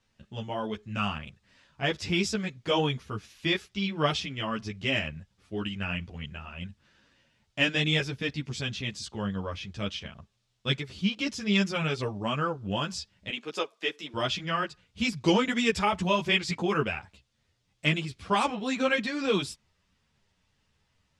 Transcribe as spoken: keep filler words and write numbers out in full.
Lamar with nine. I have Taysom going for fifty rushing yards again, forty-nine point nine. And then he has a fifty percent chance of scoring a rushing touchdown. Like, if he gets in the end zone as a runner once and he puts up fifty rushing yards, he's going to be a top twelve fantasy quarterback. And he's probably going to do those